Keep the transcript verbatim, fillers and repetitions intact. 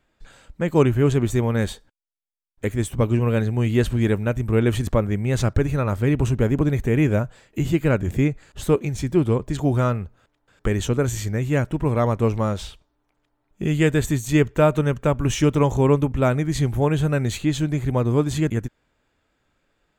Με κορυφαίους επιστήμονες. Έκθεση του Παγκόσμιου Οργανισμού Υγείας που διερευνά την προέλευση της πανδημίας απέτυχε να αναφέρει πως οποιαδήποτε νυχτερίδα είχε κρατηθεί στο Ινστιτούτο της Γουγάν. Περισσότερα στη συνέχεια του προγράμματός μας. Οι ηγέτες της τζι επτά των επτά πλουσιότερων χωρών του πλανήτη συμφώνησαν να ενισχύσουν την χρηματοδότηση για την